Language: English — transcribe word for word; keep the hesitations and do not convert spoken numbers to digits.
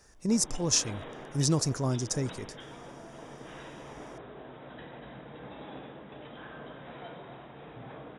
It needs polishing and he's not inclined to take it.